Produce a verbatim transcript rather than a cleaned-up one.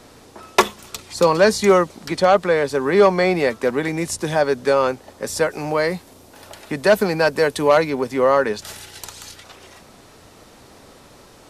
So unless your guitar player is a real maniac that really needs to have it done a certain way, you're definitely not there to argue with your artist.